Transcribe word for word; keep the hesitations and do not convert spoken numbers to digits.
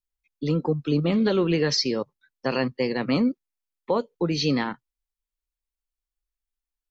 L'incompliment de l'obligació de reintegrament pot originar